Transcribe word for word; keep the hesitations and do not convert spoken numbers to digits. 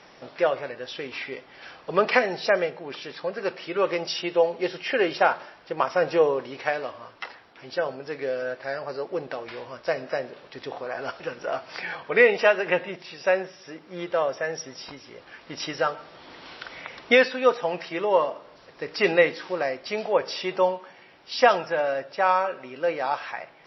掉下来的碎屑。我们看下面故事，从这个提洛跟漆东，耶稣去了一下，就马上就离开了哈，很像我们这个台湾话说问导游哈，站一站就就回来了这样子啊。我念一下这个第三十一到三十七节，第七章。耶稣又从提洛的境内出来，经过漆东，向着加里肋亚海，